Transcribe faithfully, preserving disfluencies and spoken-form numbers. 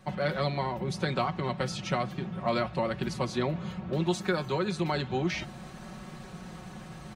Era uma, um stand-up, uma peça de teatro aleatória que eles faziam. Um dos criadores do Maribush